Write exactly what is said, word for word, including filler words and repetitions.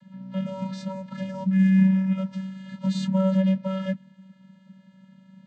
Alors sans préambule, reçois les pareils.